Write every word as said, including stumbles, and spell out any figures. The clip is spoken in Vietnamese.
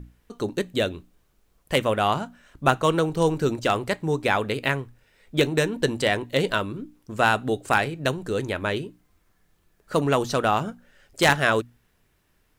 cũng ít dần. Thay vào đó, bà con nông thôn thường chọn cách mua gạo để ăn, dẫn đến tình trạng ế ẩm và buộc phải đóng cửa nhà máy. Không lâu sau đó, cha Hào